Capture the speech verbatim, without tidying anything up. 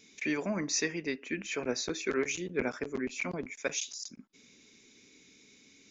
Suivront une série d'études sur la sociologie de la Révolution et du fascisme.